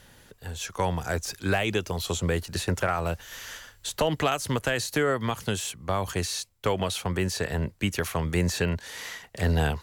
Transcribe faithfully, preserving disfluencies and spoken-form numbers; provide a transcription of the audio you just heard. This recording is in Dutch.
Ze komen uit Leiden, dan was een beetje de centrale standplaats. Matthijs Steur, Magnus Bougis, Thomas van Winsen en Pieter van Winsen. En uh,